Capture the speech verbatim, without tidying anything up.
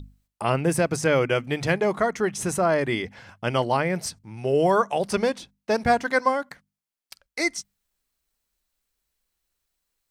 On this episode of Nintendo Cartridge Society, an alliance more ultimate than Patrick and Mark? It's